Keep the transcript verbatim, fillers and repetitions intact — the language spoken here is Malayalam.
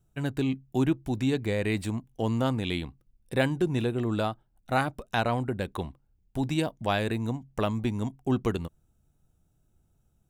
ണത്തിൽ ഒരു പുതിയ ഗാരേജും ഒന്നാം നിലയും, രണ്ട് നിലകളുള്ള റാപ് എറൗണ്ട് ഡെക്കും പുതിയ വയറിംഗും പ്ലംബിംഗും ഉൾപ്പെടുന്നു.